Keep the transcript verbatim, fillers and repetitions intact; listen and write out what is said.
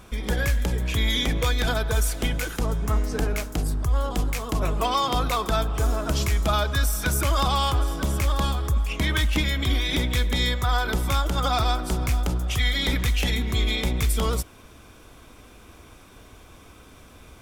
کی باید از کی بخواد معذرت حالا برگشتی بعد سه سال کی به کی میگه بی معرفت کی به کی میگه تو